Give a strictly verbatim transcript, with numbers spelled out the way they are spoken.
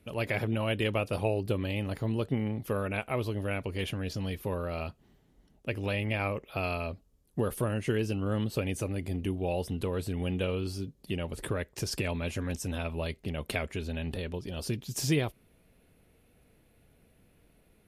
like I have no idea about the whole domain. Like I'm looking for an, I was looking for an application recently for uh, like laying out uh, where furniture is in rooms. So I need something that can do walls and doors and windows, you know, with correct to scale measurements and have like, you know, couches and end tables, you know, so to see how